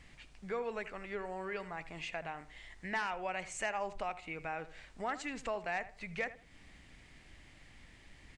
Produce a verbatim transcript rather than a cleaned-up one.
go like on your Unreal Mac and shut down. Now, what I said I'll talk to you about. Once you install that, to get